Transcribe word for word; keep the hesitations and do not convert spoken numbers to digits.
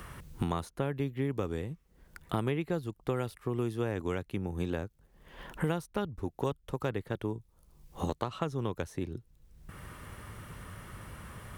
Master ডিগ্ৰীৰ বাবে America যুক্তৰাষ্ট্ৰলৈ যোৱা এগৰাকী মহিলাক ৰাস্তাত ভোকত থকা দেখাটো হতাশাজনক আছিল।